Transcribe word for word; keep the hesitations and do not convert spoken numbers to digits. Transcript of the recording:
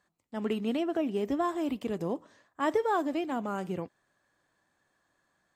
நம்முடைய நினைவுகள் எதுவாக இருக்கிறதோ அதுவாகவே நாம் ஆகிறோம்.